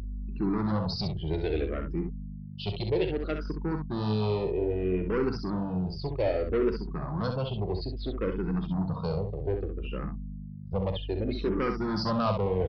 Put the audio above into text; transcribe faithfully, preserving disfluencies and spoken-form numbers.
כי הוא לא יודע מה עושים, שזה זה רלוונטי, שקיבל לכבוד חג סוכות בואי לסוכה, בואי לסוכה, הוא לא יודע שברוסית סוכה יש לזה משמעות אחרת, הרבה יותר קשה. זאת אומרת, סוכה זה זונה